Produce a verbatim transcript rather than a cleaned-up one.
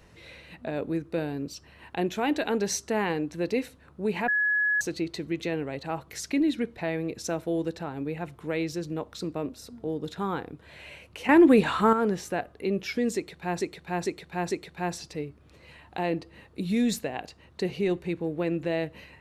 uh, with burns, and trying to understand that if we have capacity to regenerate, our skin is repairing itself all the time. We have grazes, knocks and bumps all the time. Can we harness that intrinsic capacity, capacity, capacity, capacity, and use that to heal people when they're